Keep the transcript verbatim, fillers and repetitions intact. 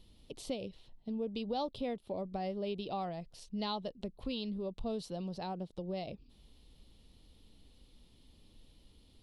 It's safe, and would be well cared for by Lady Aurex, now that the queen who opposed them was out of the way.